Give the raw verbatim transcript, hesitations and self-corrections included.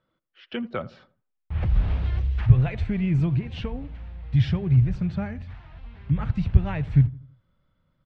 Stimmt das? Bereit für die So geht Show? Die Show, die Wissen teilt? Mach dich bereit für